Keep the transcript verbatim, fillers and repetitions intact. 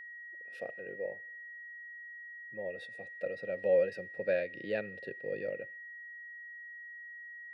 fan är det var manusförfattare och sådär var liksom på väg igen typ att göra det.